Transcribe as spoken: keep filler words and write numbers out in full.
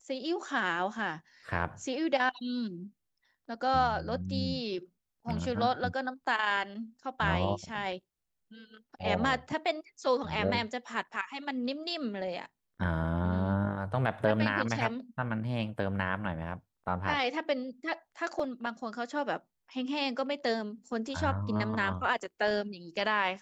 ซีอิ๊วขาวค่ะครับซีอิ๊วดำแล้วก็อืรสดีมผงชูรสอ่าแล้วก็น้ำตาลเข้าไปอ๋อใช่อืมแออ๋อมอะถ้าเป็นสูตรของแอมแอเริ่มมจะผัดผักให้มันนิ่มๆเลยอะอ่อืมาต้องแบบเติมถ้าเป็นคุณน้ำไหมครับแชมป์ ถ้ามันแห้งเติมน้ำหน่อยไหมครับตอนผัใช่ดถ้าเป็นถ้าถ้าคนบางคนเขาชอบแบบแห้งๆก็ไม่เติมคนที่อ๋ชอบกินน้ำอๆเขาอาจจะเติมอย่างนี้ก็ได้